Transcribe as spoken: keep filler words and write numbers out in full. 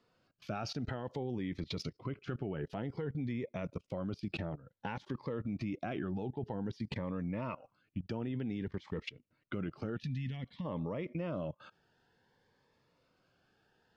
Fast and powerful relief is just a quick trip away. Find Claritin D at the pharmacy counter. Ask for Claritin D at your local pharmacy counter now. You don't even need a prescription. Go to Claritin D dot com right now.